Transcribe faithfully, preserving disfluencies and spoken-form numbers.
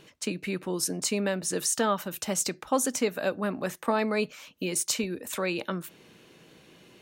Two pupils and two members of staff have tested positive at Wentworth Primary, years two, three and four.